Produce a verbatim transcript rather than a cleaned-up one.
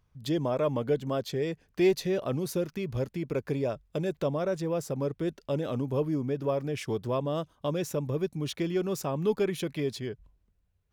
જે મારા મગજમાં છે તે છે અનુસરતી ભરતી પ્રક્રિયા અને તમારા જેવા સમર્પિત અને અનુભવી ઉમેદવારને શોધવામાં અમે સંભવિત મુશ્કેલીઓનો સામનો કરી શકીએ છીએ.